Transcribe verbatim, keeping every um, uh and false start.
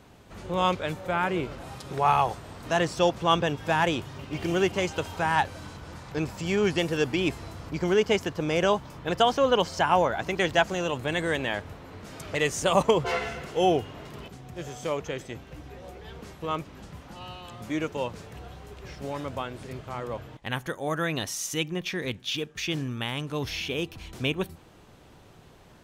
Plump and fatty. Wow, that is so plump and fatty. You can really taste the fat infused into the beef. You can really taste the tomato, and it's also a little sour. I think there's definitely a little vinegar in there. It is so, oh, this is so tasty. Plump, beautiful shawarma buns in Cairo. And after ordering a signature Egyptian mango shake made with